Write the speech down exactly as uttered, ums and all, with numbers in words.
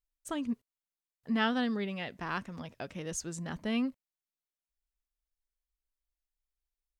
it's like, now that I'm reading it back, I'm like, okay, this was nothing.